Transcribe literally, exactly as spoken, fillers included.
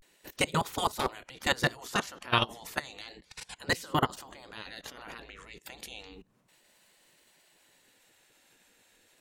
get your thoughts on it, because it was such a powerful thing, and, and this is what I was talking about. It kind of had me rethinking